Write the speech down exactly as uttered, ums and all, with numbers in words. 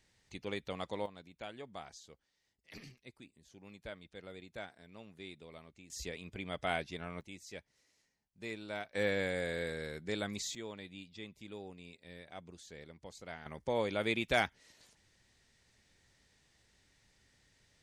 Titoletta una colonna di taglio basso. E qui sull'Unità mi per la verità non vedo la notizia in prima pagina, la notizia della, eh, della missione di Gentiloni eh, a Bruxelles, un po' strano. Poi la Verità